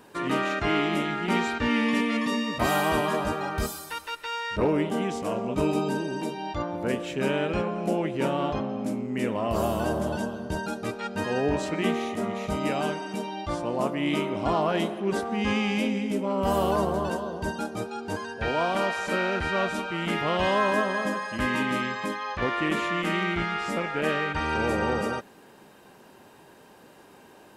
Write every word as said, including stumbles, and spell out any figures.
Стишки співа, дойди за мною, вечер моя мила. То slyšíš, jak slavík hajku zpívá, o lásce zaspívá ti, potěší srdenko.